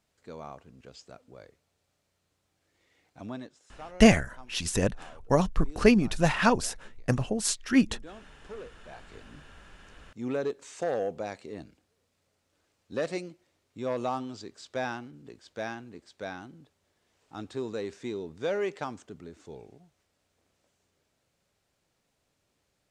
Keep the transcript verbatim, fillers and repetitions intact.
go out in just that way. And when it's "There," she said, "or I'll proclaim you to the house and the whole street." You don't pull it back in. You let it fall back in. Letting your lungs expand, expand, expand, until they feel very comfortably full.